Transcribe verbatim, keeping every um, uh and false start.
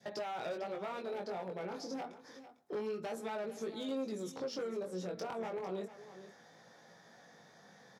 da äh, lange war und dann hat er auch übernachtet. Und das war dann für ihn, dieses Kuscheln, dass ich halt da war noch nicht.